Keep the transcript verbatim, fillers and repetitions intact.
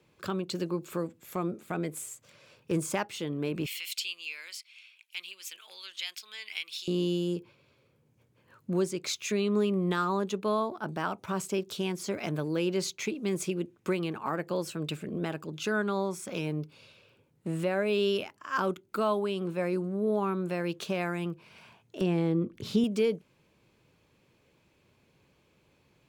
coming to the group for, from, from its inception, maybe fifteen years. And he was an older gentleman, and he was extremely knowledgeable about prostate cancer and the latest treatments. He would bring in articles from different medical journals, and very outgoing, very warm, very caring. And he did